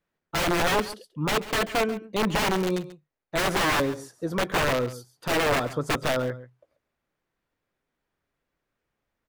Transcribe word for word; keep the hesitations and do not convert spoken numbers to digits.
I'm your host, Mike Bertrand, and joining me, as always, is my co-host, Tyler Watts. What's up, Tyler?